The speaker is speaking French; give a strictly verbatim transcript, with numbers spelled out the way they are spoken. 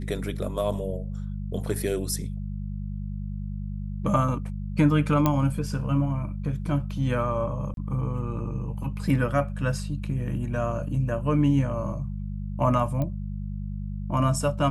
Kendrick Lamar, mon, mon préféré aussi. Ben, Kendrick Lamar, en effet, c'est vraiment euh, quelqu'un qui a euh, repris le rap classique et il a, il l'a remis euh, en avant. En un certain